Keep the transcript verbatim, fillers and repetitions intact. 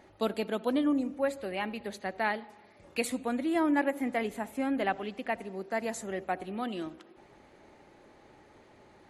porque proponen un impuesto de ámbito estatal que supondría una recentralización de la política tributaria sobre el patrimonio